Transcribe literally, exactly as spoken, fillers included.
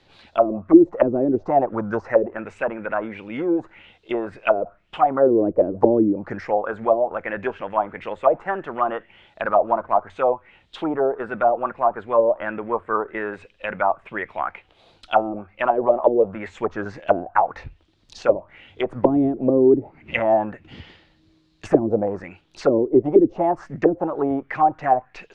Um, Boost, as I understand it, with this head and the setting that I usually use, is uh, primarily like a volume control as well, like an additional volume control. So I tend to run it at about one o'clock or so. Tweeter is about one o'clock as well, and the woofer is at about three o'clock. Um, and I run all of these switches uh, out. So it's biamp mode and sounds amazing. So if you get a chance, definitely contact